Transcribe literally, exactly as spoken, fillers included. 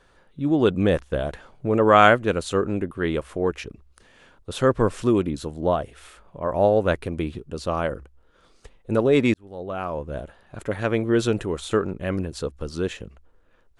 You will admit that, when arrived at a certain degree of fortune, the superfluities of life are all that can be desired, and the ladies will allow that, after having risen to a certain eminence of position,